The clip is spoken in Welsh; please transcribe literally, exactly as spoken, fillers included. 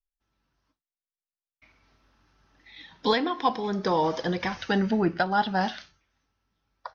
Ble mae pobl yn dod yn y gadwyn fwyd fel arfer?